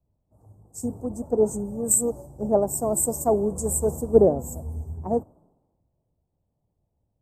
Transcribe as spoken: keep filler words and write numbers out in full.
tipo de prejuízo em relação à sua saúde e à sua segurança. A